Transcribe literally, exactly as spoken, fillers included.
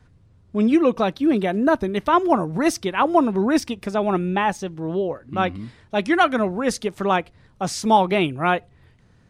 when you look like you ain't got nothing. If I want to risk it, I want to risk it because I want a massive reward. Mm-hmm. Like, like you're not going to risk it for like a small gain, right?